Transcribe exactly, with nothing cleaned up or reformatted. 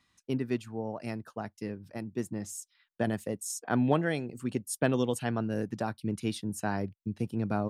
individual and collective and business benefits. I'm wondering if we could spend a little time on the, the documentation side and thinking about